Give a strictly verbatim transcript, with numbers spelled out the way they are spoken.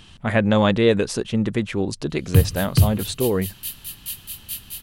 I had no idea that such individuals did exist outside of stories.